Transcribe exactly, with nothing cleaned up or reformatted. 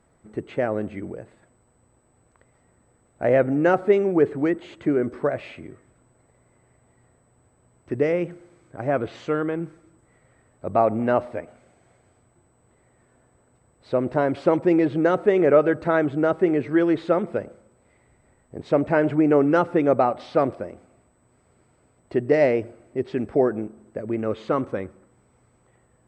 to challenge you with. I have nothing with which to impress you. Today, I have a sermon about nothing. Sometimes something is nothing, at other times nothing is really something. And sometimes we know nothing about something. Today, it's important that we know something